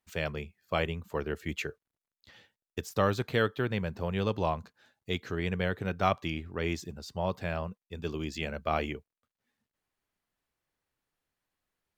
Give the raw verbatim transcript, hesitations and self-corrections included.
family fighting for their future. It stars a character named Antonio LeBlanc, a Korean-American adoptee raised in a small town in the Louisiana Bayou.